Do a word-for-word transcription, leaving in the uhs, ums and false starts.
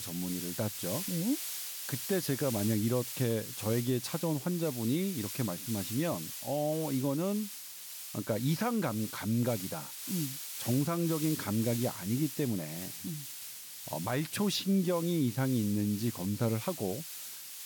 전문의를 땄죠. 네. 그때 제가 만약 이렇게 저에게 찾아온 환자분이 이렇게 말씀하시면 어 이거는 그러니까 이상 감, 감각이다. 음. 정상적인 감각이 아니기 때문에 음. 어, 말초 신경이 이상이 있는지 검사를 하고